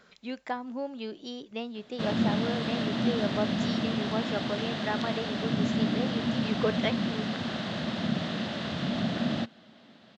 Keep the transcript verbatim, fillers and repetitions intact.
You come home, you eat, then you take your shower, then you play your PUB-G, then you watch your Korean drama, then you go to sleep. Then you think you got time to